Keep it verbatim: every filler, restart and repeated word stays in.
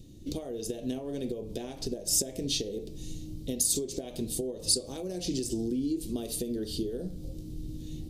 part is that now we're going to go back to that second shape and switch back and forth. So I would actually just leave my finger here